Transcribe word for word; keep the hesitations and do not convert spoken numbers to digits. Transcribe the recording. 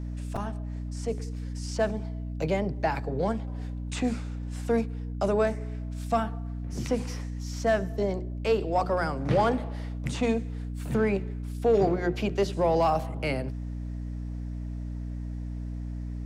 five, six, seven. Again, back. One, two, three. Other way. Five, six, seven, eight. Walk around. One, two, three, four. We repeat this roll off and